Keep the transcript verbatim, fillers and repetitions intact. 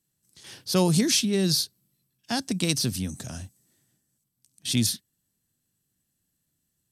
So here she is at the gates of Yunkai. She's